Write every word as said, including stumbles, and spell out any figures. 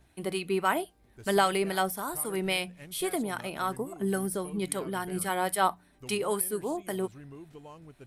တတိပေးပါတယ်မလောက်လေးမလောက်စားဆိုပေမဲ့ရှေ့သမျှအိမ်အားကိုအလုံးစုံညှစ်ထုတ်လာနေကြတာကြောင့်ဒီအုပ်စုကိုဘလို့